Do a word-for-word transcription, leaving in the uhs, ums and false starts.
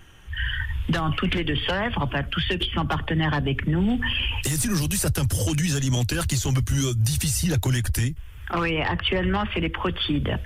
dans toutes les Deux-Sèvres, enfin tous ceux qui sont partenaires avec nous. Et y a-t-il aujourd'hui certains produits alimentaires qui sont un peu plus euh, difficiles à collecter ? Oui, actuellement c'est les protides.